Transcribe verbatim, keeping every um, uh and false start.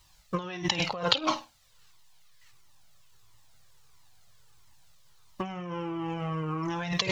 noventa y cuatro. Mm, noventa y